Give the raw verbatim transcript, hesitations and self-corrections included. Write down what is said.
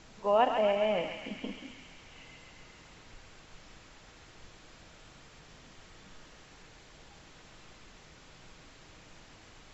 Agora é.